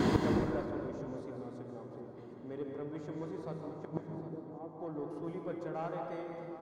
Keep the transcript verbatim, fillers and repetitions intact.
मेरे प्रभु यीशु मसीह आपको लोग सूली पर चढ़ा रहे थे,